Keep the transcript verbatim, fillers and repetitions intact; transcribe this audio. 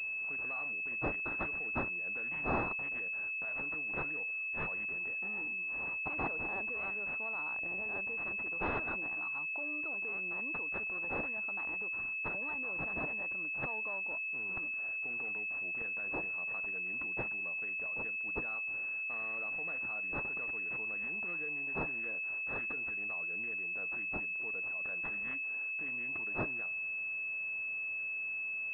惠克拉姆被解职之后几年的历史低点百分之五十六，好一点点。嗯，这个首先这个人就说了啊，人家研究选举都四十年了哈，公众对于民主制度的信任和满意度从来没有像现在这么糟糕过。嗯，嗯公众都普遍担心哈，怕这个民主制度呢会表现不佳。呃，然后麦卡里斯特教授也说呢，赢得人民的信任是政治领导人面临的最紧迫的挑战之一，对民主的信仰